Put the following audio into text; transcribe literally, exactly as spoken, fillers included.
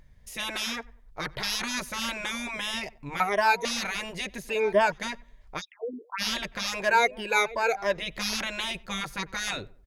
सेना अठारह सए नओ मे महाराजा रणजीत सिंहक अधीन आयल कांगड़ा किला पर अधिकार नहि कऽ सकल।